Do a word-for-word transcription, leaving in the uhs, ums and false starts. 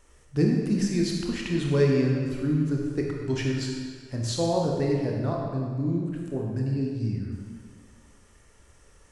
Then Theseus pushed his way in through the thick bushes and saw that they had not been moved for many a year.